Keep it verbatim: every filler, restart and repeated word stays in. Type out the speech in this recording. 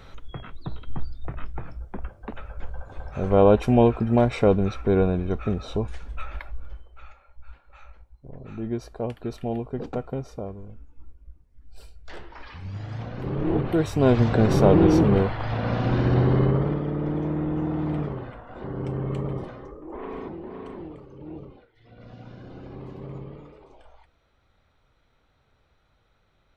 Aí vai lá, tinha um maluco de machado me esperando ali, já pensou? Ó, liga esse carro porque esse maluco aqui tá cansado, velho. O personagem cansado esse meu.